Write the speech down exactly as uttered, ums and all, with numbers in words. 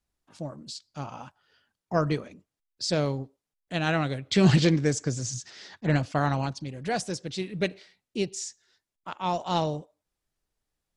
platforms uh, are doing. So, and I don't want to go too much into this because this is, I don't know if Farhana wants me to address this, but she, but it's, I'll, I'll,